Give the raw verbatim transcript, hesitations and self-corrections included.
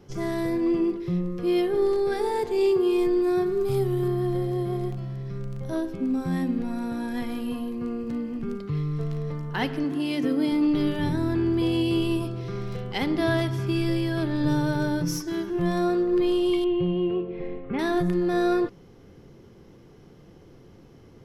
Then pirouetting in the mirror of my mind, I can hear the wind around me, and I feel your love surround me. Now the mountain